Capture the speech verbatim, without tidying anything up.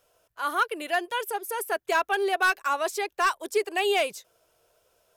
अहाँक निरन्तर सबसँ सत्यापन लेबाक आवश्यकता उचित नहि अछि।